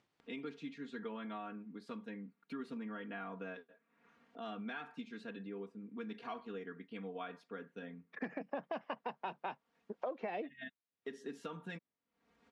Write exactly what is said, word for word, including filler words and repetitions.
English teachers are going on with something through something right now that uh, math teachers had to deal with when the calculator became a widespread thing. Okay. And it's it's something